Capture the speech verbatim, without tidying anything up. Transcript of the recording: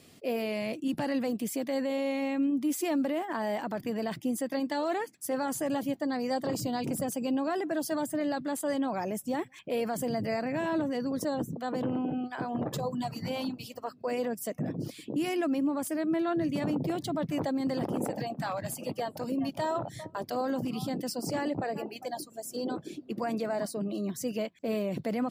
Eh, y para el veintisiete de diciembre, a, a partir de las quince treinta horas, se va a hacer la fiesta de Navidad tradicional que se hace aquí en Nogales, pero se va a hacer en la plaza de Nogales, ¿ya? Eh, va a ser la entrega de regalos, de dulces, va a haber un, un show navideño, un viejito pascuero, etcétera. Y lo mismo va a ser en Melón el día veintiocho a partir también de las quince treinta horas. Así que quedan todos invitados, a todos los dirigentes sociales, para que inviten a sus vecinos y puedan llevar a sus niños. Así que eh, esperemos